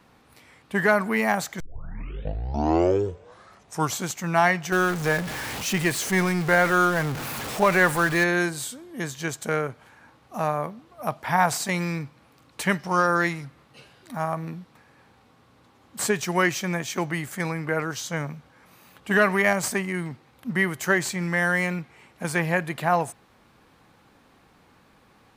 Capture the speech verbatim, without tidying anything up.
Dear God, we ask for Sister Niger that she gets feeling better, and whatever it is, is just a, a, a passing, temporary um, situation, that she'll be feeling better soon. Dear God, we ask that you be with Tracy and Marion as they head to California.